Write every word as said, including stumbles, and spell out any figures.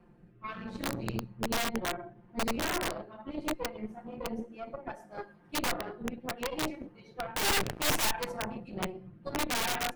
आणि शेवटी नियंत्रण म्हणजे यावर आपले जे पेरेंट्स आणि परिस्थिती पण असतात की बाबा तुम्ही ठरलेले जे उद्दिष्ट आहेत ते साध्य झाले की नाही, तुम्ही बाळाला